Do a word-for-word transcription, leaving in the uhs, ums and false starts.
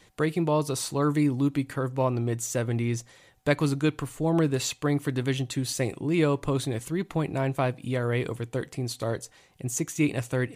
Breaking ball is a slurvy, loopy curveball in the mid seventies. Beck was a good performer this spring for Division two Saint Leo, posting a three point nine five E R A over thirteen starts and sixty-eight and a third